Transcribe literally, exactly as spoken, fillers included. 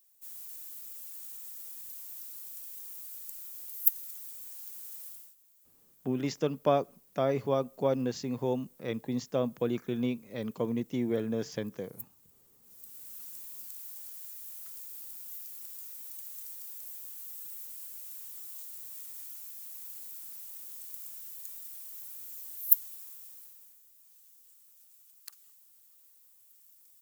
Mugliston Park, Thye Hua Kwan Nursing Home and Queenstown Polyclinic and Community Wellness Centre.